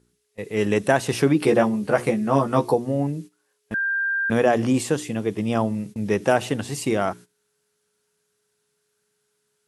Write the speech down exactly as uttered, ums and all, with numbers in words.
el detalle. Yo vi que era un traje no, no común, no era liso, sino que tenía un, un detalle, no sé si a...